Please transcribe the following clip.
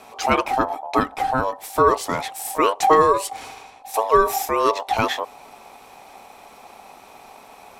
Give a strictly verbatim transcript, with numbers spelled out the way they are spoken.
twenty-two don't count forces, free tools for your free education.